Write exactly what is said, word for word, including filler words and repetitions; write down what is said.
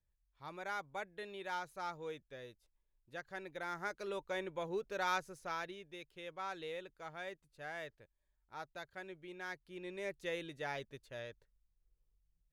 हमरा बड्ड निराशा होइत अछि जखन ग्राहकलोकनि बहुत रास साड़ी देखेबा लेल कहैत छथि आ तखन बिना किनने चलि जाइत छथि।